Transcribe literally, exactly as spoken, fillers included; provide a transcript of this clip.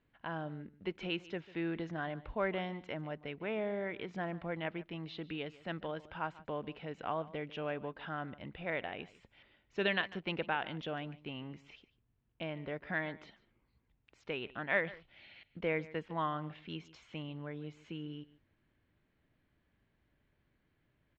Um, the taste of food is not important, and what they wear is not important. Everything should be as simple as possible because all of their joy will come in paradise. So they're not to think about enjoying things in their current state on earth. There's this long feast scene where you see